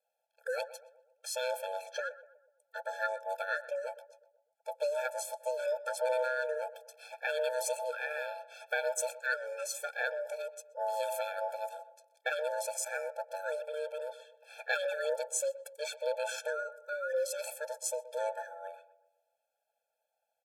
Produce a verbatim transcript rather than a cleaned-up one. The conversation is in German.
Ich bliebe stumm, ohne sich von der Zeit geben.